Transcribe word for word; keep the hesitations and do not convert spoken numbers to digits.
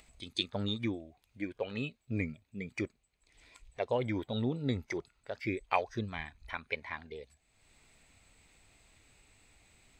จริงๆตรงนี้อยู่อยู่ตรงนี้หนึ่ง หนึ่งจุดแล้วก็อยู่ตรงนู้นหนึ่งจุดก็คือเอาขึ้นมาทำเป็นทางเดิน